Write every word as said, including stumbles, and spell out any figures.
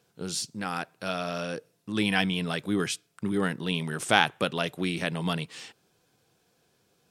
It was not uh, lean. I mean, like we were we weren't lean. We were fat, but like we had no money.